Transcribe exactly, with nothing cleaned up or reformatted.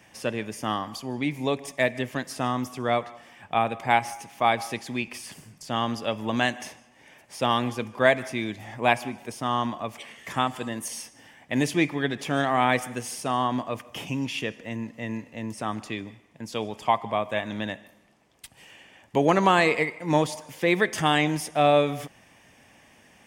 study of the Psalms, where we've looked at different Psalms throughout uh, the past five, six weeks. Psalms of lament, songs of gratitude. Last week, the Psalm of confidence. And this week, we're going to turn our eyes to the Psalm of kingship in, in, in Psalm two. And so we'll talk about that in a minute. But one of my most favorite times of